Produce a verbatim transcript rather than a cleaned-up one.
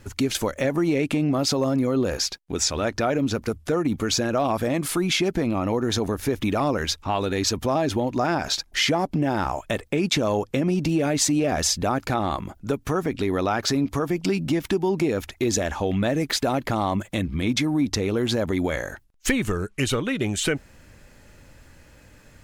with gifts for every aching muscle on your list. With select items up to thirty percent off and free shipping on orders over fifty dollars, holiday supplies won't last. Shop now at H O M E D I C S dot com. The perfectly relaxing, perfectly giftable gift is at Homedics dot com and major retailers everywhere. Fever is a leading symptom.